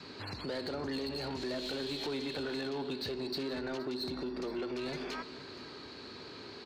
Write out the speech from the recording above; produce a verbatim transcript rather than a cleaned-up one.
Background लेंगे हम black colour की, कोई भी कलर ले लो, वो पीछे नीचे ही रहना है, वो कोई इसकी कोई प्रॉब्लम नहीं है।